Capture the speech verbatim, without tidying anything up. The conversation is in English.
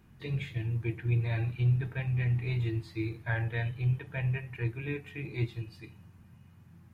Distinction between an independent agency and an independent regulatory agency.